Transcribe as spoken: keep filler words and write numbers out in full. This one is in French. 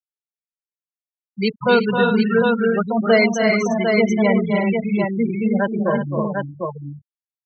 L'épreuve de l'épreuve de ton tel, c'est